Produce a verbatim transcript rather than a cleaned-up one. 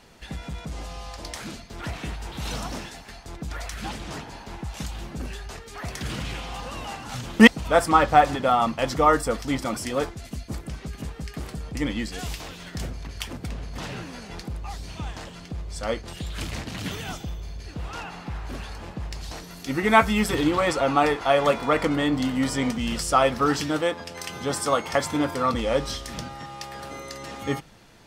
That's my patented um, edge guard, so please don't steal it. You're gonna use it. Psych. If you're gonna have to use it anyways, I might I like recommend you using the side version of it, just to like catch them if they're on the edge. If